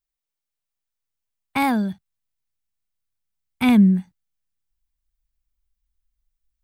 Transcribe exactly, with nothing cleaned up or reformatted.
L M